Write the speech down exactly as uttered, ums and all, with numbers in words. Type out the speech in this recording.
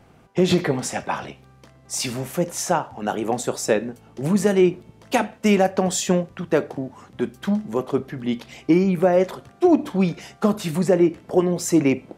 Et j'ai commencé à parler. Si vous faites ça en arrivant sur scène, vous allez capter l'attention tout à coup de tout votre public et il va être tout oui quand vous allez prononcer les